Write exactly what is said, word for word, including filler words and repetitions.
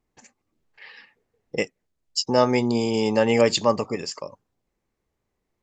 え、ちなみに何が一番得意ですか？